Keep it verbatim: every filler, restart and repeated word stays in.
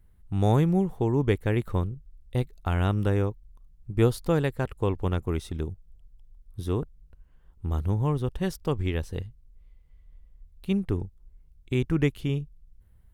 মই মোৰ সৰু বেকাৰীখন এক আৰামদায়ক, ব্যস্ত এলেকাত কল্পনা কৰিছিলো য'ত মানুহৰ যথেষ্ট ভিৰ আছে, কিন্তু এইটো দেখি